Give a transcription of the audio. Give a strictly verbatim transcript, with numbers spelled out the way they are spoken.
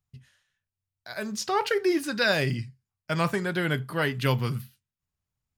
And Star Trek needs a day. And I think they're doing a great job of